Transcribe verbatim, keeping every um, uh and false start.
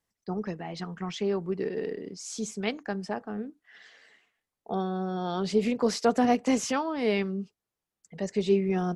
Donc, bah, j'ai enclenché au bout de six semaines, comme ça, quand même. On... J'ai vu une consultante en lactation et... parce que j'ai eu un